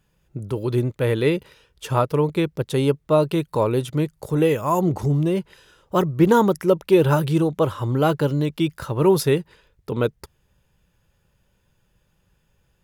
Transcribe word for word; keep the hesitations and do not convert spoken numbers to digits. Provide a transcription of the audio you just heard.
दो दिन पहले छात्रों के पचैयप्पा के कॉलेज में खुलेआम घूमने और बिना मतलब के राहगीरों पर हमला करने की खबरों से तो मैं